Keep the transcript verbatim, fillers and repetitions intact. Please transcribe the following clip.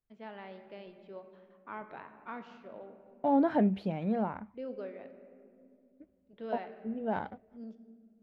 算下来应该也就二百二十欧，哦，那很便宜啦。六个人。对，一晚。你